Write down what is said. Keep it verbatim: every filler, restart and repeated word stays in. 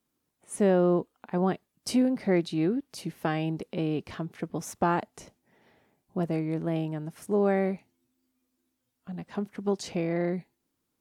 So I want to encourage you to find a comfortable spot, whether you're laying on the floor, on a comfortable chair,